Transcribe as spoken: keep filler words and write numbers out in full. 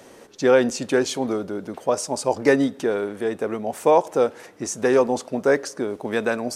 je dirais, une situation de, de, de croissance organique euh, véritablement forte. Et c'est d'ailleurs dans ce contexte qu'on vient d'annoncer